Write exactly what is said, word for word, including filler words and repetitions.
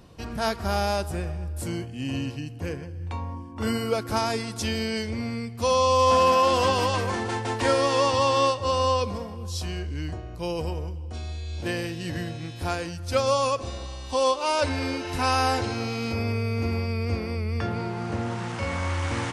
北風ついてうわ海巡行今日も出港米雲海上保安官